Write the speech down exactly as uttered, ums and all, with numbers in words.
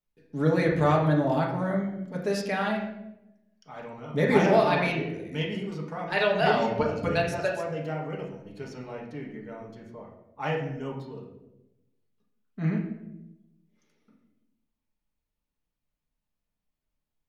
really a problem in the locker room with this guy? I don't know. Maybe well, I mean, maybe he was a problem. I don't know, but was, but that's that's, that's why they got rid of him, because they're like, dude, you're going too far. I have no clue. Mm-hmm.